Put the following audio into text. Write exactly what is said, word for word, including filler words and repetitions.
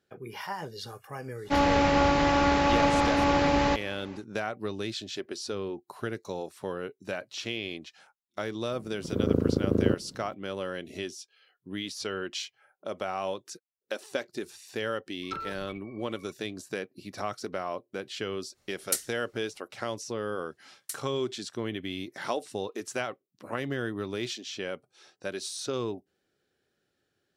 that we have is our primary tool. Yes, definitely. And that relationship is so critical for that change. I love there's another person out there, Scott Miller, and his research about effective therapy. And one of the things that he talks about that shows if a therapist or counselor or coach is going to be helpful, it's that primary relationship that is so